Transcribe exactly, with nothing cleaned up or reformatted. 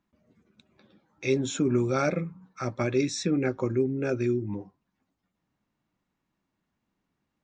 En su lugar aparece una columna de humo.